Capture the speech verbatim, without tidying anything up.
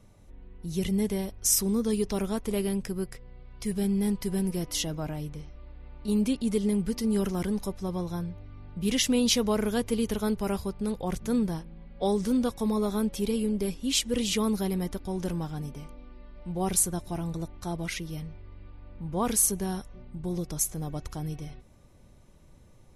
Йирне дә, суны да йотарга теләгән кебек, түбәннән түбәнгә төшә бара иде. Инде Иделнең бөтен ярларын каплап алган, бирешмәенчә барырга тели торган пароходның артын да, алдын да камалаган тирә-юньдә һичбер җан галәмәте калдырмаган иде. Барысы да караңгылыкка баш игән. Барысы да болыт астына баткан иде.